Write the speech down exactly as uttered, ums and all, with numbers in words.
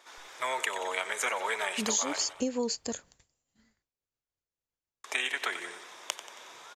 Дживс и Вустер.